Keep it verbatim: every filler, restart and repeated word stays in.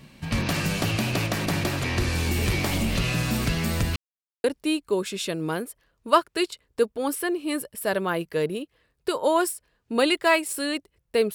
تجٲرتی کوٗششن منٛز وقتٕچ تہٕ پونٛسن ہٕنٛز سرمایہٕ کٲری، تہٕ اوس ملکایہ سۭتۍ تٔمۍ سُنٛد تعلُق برقرار تھاونہٕ خٲطرٕ کٔرۍ۔